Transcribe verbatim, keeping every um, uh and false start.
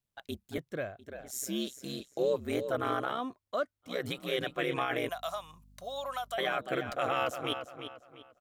इत्यत्र C E ओ वेतनानाम् अत्यधिकेन परिमाणेन अहं पूर्णतया क्रुद्धः अस्मि।